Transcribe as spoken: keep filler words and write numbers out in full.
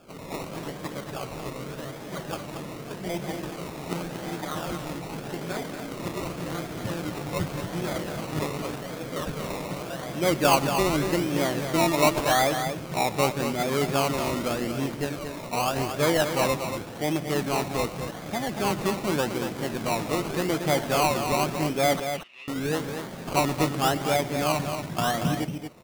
No doubt, the film is thinking of his normal upside, uh, both in uh, Arizona and uh, in Houston. Uh, he's very athletic, former third round pick. Kind of John Simpson a little bit, I think about. Both similar type dollars, John Simpson, that, on a good contract, you know. Uh, he did, he did